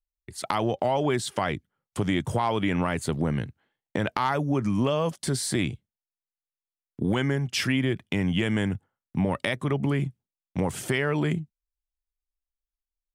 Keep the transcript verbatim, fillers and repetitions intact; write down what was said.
It's, I will always fight for the equality and rights of women. And I would love to see women treated in Yemen more equitably, more fairly,